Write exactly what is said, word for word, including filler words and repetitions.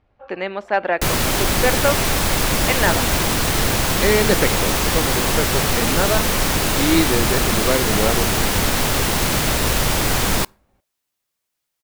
tenemos a Draco, expertos en nada. En efecto, somos expertos en nada y desde este lugar donde damos